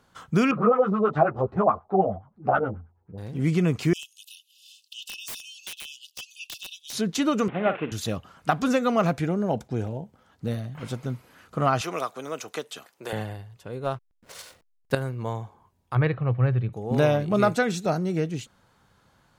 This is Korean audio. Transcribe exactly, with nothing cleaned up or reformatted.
늘 그러면서도 잘 버텨왔고 나는 네. 위기는 기회 쓸지도 좀 생각해 주세요. 나쁜 생각만 할 필요는 없고요. 네, 어쨌든 그런 아쉬움을 갖고 있는 건 좋겠죠. 네, 저희가 일단은 뭐 아메리카노 보내드리고 네, 뭐 남창희 씨도 한 얘기 해주시죠.